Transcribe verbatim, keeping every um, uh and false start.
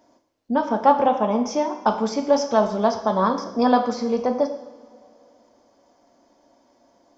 No fa cap referència a possibles clàusules penals ni a la possibilitat de